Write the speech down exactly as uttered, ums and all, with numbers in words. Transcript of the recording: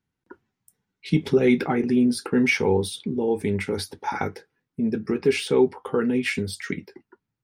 He played Eileen Scrimshaw's love interest Pat in the British soap "Coronation Street".